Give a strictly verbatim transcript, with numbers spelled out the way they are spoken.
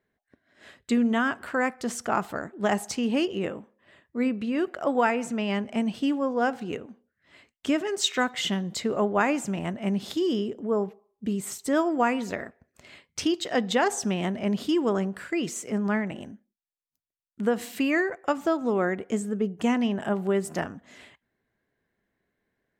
Do not correct a scoffer, lest he hate you. Rebuke a wise man, and he will love you. Give instruction to a wise man, and he will be still wiser. Teach a just man, and he will increase in learning. The fear of the Lord is the beginning of wisdom,